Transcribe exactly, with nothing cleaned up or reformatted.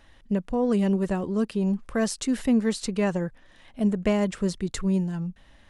Napoleon, without looking, pressed two fingers together, and the badge was between them.